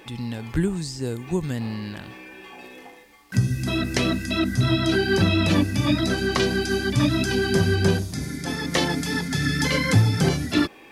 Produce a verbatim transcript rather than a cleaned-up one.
d'une blues woman.